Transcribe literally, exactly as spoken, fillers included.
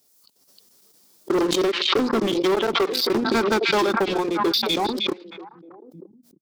Projectes de millora del Centre de Telecomunicacions